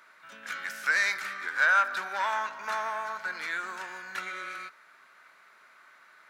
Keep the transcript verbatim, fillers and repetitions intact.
You think you have to want more than you need.